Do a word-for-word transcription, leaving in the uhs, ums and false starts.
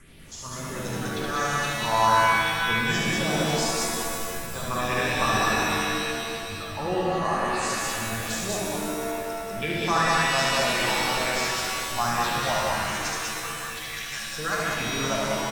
Correct.